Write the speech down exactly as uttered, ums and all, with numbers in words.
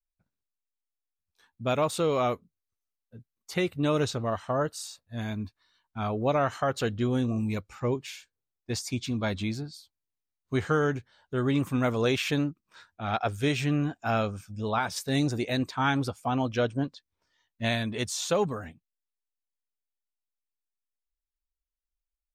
but also uh, take notice of our hearts and uh, what our hearts are doing when we approach this teaching by Jesus. We heard the reading from Revelation, uh, a vision of the last things, of the end times, the final judgment, and it's sobering.